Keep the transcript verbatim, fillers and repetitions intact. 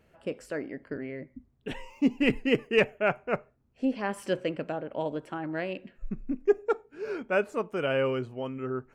kickstart your career. Yeah. He has to think about it all the time, right? That's something I always wonder.